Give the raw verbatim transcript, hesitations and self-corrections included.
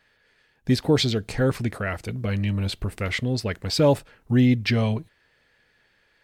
These courses are carefully crafted by Numinous professionals like myself, Reed, Joe.